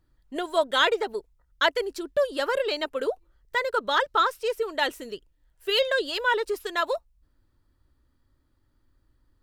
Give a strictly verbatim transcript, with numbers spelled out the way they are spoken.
నువ్వో గాడిదవు. అతని చుట్టూ ఎవరూ లేనప్పుడు తనకు బాల్ పాస్ చేసి ఉండాల్సింది. ఫీల్డ్లో ఏం ఆలోచిస్తున్నావు?